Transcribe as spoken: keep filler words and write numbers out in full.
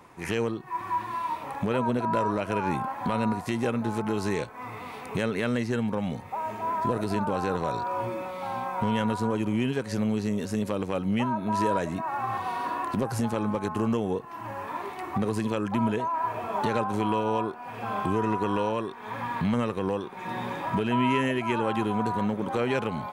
xéewal mboolem ku nekk daarul aaxirati maa nga nekk ci Jannatul Firdawsi yàlla yàlla nañ seenum romb ci barke Sëñ Tuubaa Seex Faal moom ñaan nag suñu waajur wi ñu fekk si nag muy sëñ sëñ Fallu Fall miin mu si Alaaji ci barke Sëñ Fallu Mbàkke turandoom ba na ko Sëñ Fallu dimbale yàggal ko fi lool wéral ko lool mënal ko lool ba li muy yéenee liggéeyal waajur bi mu def ko nu ko kaw jortam